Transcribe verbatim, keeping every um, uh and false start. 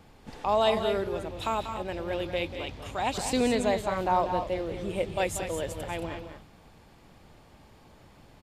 All I heard was a pop and then a really big like crash. As soon as I found out that they were, he hit bicyclists, I went,